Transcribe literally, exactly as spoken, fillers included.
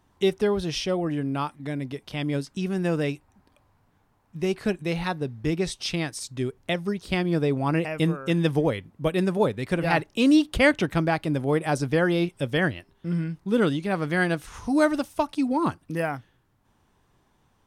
if there was a show where you're not going to get cameos, even though they they could they had the biggest chance to do every cameo they wanted Ever. in in the Void, but in the Void they could have yeah. had any character come back in the Void as a vari- a variant. Mm-hmm. Literally, you can have a variant of whoever the fuck you want. Yeah.